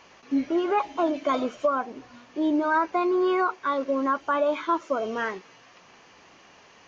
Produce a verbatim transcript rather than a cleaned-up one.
Vive en California y no ha tenido alguna pareja formal.